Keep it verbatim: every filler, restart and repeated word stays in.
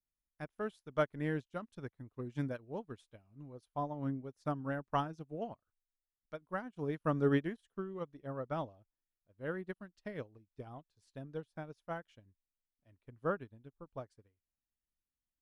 At first, the buccaneers jumped to the conclusion that Wolverstone was following with some rare prize of war. But gradually, from the reduced crew of the Arabella, a very different tale leaked out to stem their satisfaction and convert it into perplexity.